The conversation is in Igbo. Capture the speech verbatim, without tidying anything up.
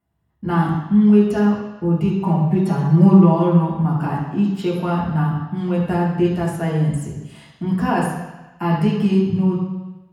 na nnweta ụdị kọmputa n'ụlọ ọrụ maka ichekwa na nnweta data sayensị. Nke a adịghị